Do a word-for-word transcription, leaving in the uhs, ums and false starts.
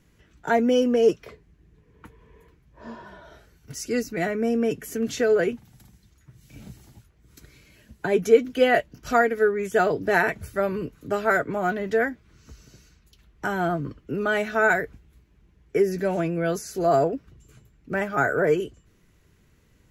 I may make, excuse me, I may make some chili. I did get part of a result back from the heart monitor. Um, my heart is going real slow, my heart rate.